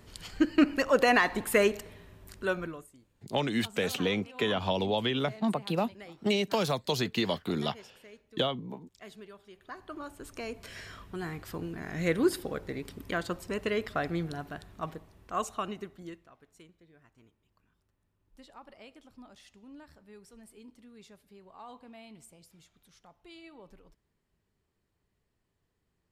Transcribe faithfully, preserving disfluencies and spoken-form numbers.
Und dann hätte ich gesagt, lassen wir los sein. On yhteislenkkejä haluaville. Onpa kiva. Niin, toisaalta tosi kiva kyllä. Ja hast mir ja auch erklärt, um was es geht. Und dann habe ich gefunden, eine Herausforderung. Ich habe schon zwei, drei in meinem Leben. Aber das kann ich dir bieten. Aber das Interview hätte ich nicht mitgemacht. Das ist aber eigentlich noch erstaunlich, weil so ein Interview ist ja viel allgemein. Was sagst du zum Beispiel zu stabil? Oder, oder